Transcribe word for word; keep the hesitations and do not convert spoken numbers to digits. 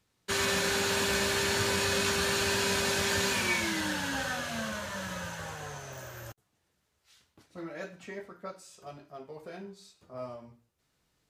So I'm going to add the chamfer cuts on, on both ends. Um,